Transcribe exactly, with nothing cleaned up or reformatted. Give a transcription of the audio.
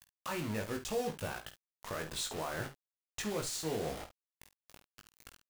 "I never told that," cried the Squire, "to a soul."